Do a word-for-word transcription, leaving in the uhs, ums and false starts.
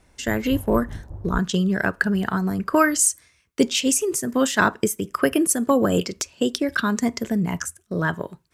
strategy for launching your upcoming online course. The Chasing Simple shop is the quick and simple way to take your content to the next level.